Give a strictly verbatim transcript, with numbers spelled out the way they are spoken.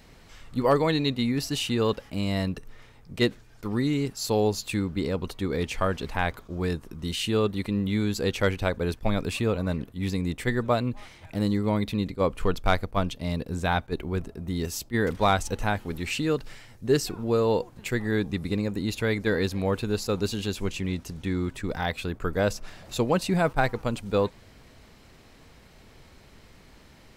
You are going to need to use the shield and get three souls to be able to do a charge attack with the shield. You can use a charge attack by just pulling out the shield and then using the trigger button, and then you're going to need to go up towards Pack-a-Punch and zap it with the Spirit Blast attack with your shield. This will trigger the beginning of the Easter egg. There is more to this, so this is just what you need to do to actually progress. So once you have Pack-a-Punch built,